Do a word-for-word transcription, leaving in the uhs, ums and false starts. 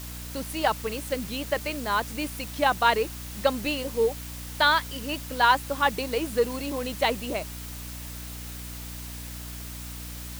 ਤੁਸੀਂ ਆਪਣੀ ਸੰਗੀਤ ਅਤੇ ਨਾਚ ਦੀ ਸਿੱਖਿਆ ਬਾਰੇ ਗੰਭੀਰ ਹੋ ਤਾਂ ਇਹ ਕਲਾਸ ਤੁਹਾਡੇ ਲਈ ਜ਼ਰੂਰੀ ਹੋਣੀ ਚਾਹੀਦੀ ਹੈ।